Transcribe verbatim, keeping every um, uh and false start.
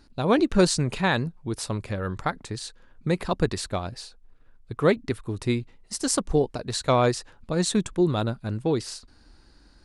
Now any person can, with some care and practice, make up a disguise. The great difficulty is to support that disguise by a suitable manner and voice.